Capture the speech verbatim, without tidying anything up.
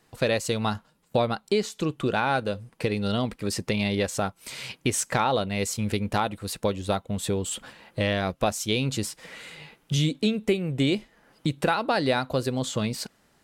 oferece aí uma forma estruturada, querendo ou não, porque você tem aí essa escala, né, esse inventário que você pode usar com os seus é, pacientes, de entender e trabalhar com as emoções